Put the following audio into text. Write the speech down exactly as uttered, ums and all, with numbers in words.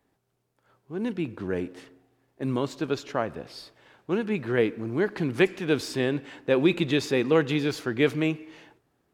Wouldn't it be great, and most of us try this, wouldn't it be great when we're convicted of sin that we could just say, Lord Jesus, forgive me.